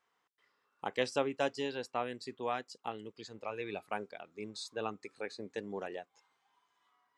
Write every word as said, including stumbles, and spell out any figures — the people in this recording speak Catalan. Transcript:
Aquests habitatges estaven situats al nucli central de Vilafranca, dins de l'antic recinte emmurallat.